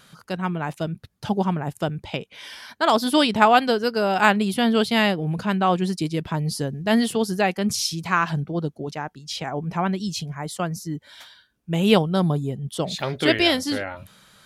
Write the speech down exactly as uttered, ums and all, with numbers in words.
跟他们来分透过他们来分配。那老实说以台湾的这个案例，虽然说现在我们看到就是节节攀升，但是说实在跟其他很多的国家比起来，我们台湾的疫情还算是没有那么严重，相对所以变成是、啊